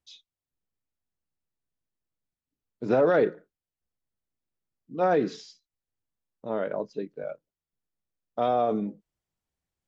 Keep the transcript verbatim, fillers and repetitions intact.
Is that right? Nice. All right, I'll take that. Um,